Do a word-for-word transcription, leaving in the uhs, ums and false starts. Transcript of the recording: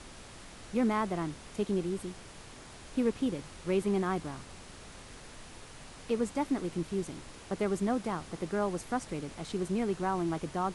You're mad that I'm taking it easy? He repeated, raising an eyebrow. It was definitely confusing, but there was no doubt that the girl was frustrated as she was nearly growling like a dog